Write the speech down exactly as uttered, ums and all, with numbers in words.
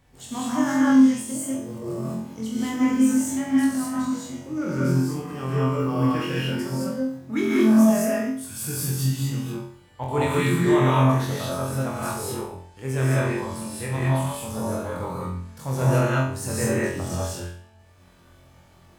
Je m'en rends je sais. Et tu m'as mis aussi la même dans oui, c'est divin. Envolez-vous dans la ratio, réservé à vous, les moments transavers, transavers, vous savez,